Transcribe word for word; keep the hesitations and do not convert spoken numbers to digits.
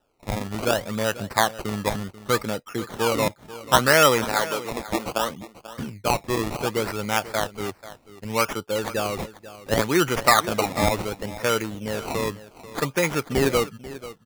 And we got American Top Team down in Coconut Creek, Florida. Primarily now, but when it comes down, Doc Brewer still goes to the Mat Factory and works with those dogs. And we were just talking about dogs, I think Cody, you know, so some things with me, though.